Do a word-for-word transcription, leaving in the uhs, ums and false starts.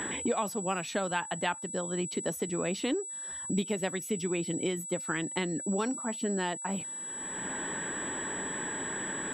You also want to show that adaptability to the situation because every situation is different. And one question that I